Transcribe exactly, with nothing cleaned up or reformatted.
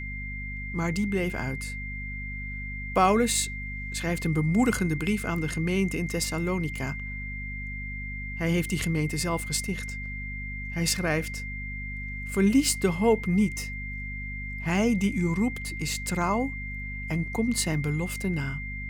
Maar die bleef uit. Paulus schrijft een bemoedigende brief aan de gemeente in Thessalonica. Hij heeft die gemeente zelf gesticht. Hij schrijft: verlies de hoop niet. Hij die u roept is trouw en komt zijn belofte na.